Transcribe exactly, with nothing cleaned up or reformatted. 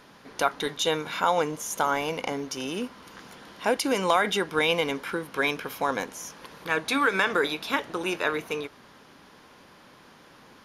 Doctor Jim Hauenstein, M D. How to enlarge your brain and improve brain performance. Now do remember, you can't believe everything you